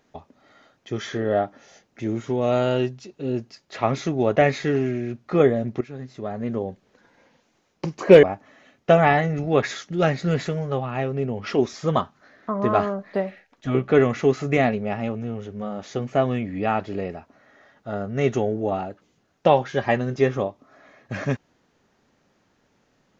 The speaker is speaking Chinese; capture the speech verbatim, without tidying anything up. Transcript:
就是比如说呃尝试过，但是个人不是很喜欢那种特别。当然，如果乱论生的的话，还有那种寿司嘛，对吧？哦、对，就是各种寿司店里面还有那种什么生三文鱼啊之类的，呃，那种我倒是还能接受。